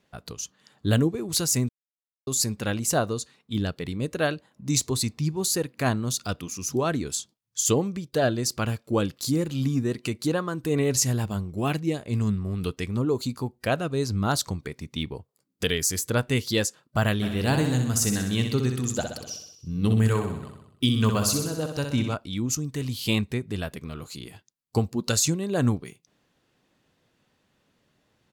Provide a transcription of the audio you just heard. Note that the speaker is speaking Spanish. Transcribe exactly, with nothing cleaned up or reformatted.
datos. La nube usa centros centralizados y la perimetral dispositivos cercanos a tus usuarios. Son vitales para cualquier líder que quiera mantenerse a la vanguardia en un mundo tecnológico cada vez más competitivo. Tres estrategias para liderar el almacenamiento de tus datos. Número uno. Innovación adaptativa y uso inteligente de la tecnología. Computación en la nube.